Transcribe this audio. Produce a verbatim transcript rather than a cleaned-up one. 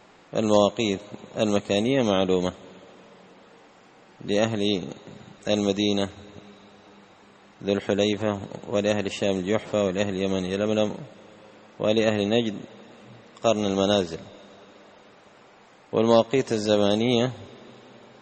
المواقيت المكانية معلومة لأهل المدينة ذو الحليفة، ولأهل الشام الجحفة، ولأهل اليمن يلملم، ولأهل نجد قرن المنازل. والمواقيت الزمانية